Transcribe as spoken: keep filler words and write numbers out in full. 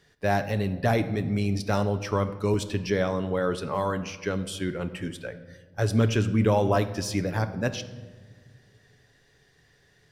that an indictment means Donald Trump goes to jail and wears an orange jumpsuit on Tuesday. As much as we'd all like to see that happen, that's